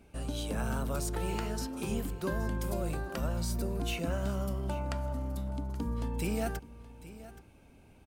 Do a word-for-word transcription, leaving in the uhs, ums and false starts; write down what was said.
Я воскрес и в дом твой постучал. Ты от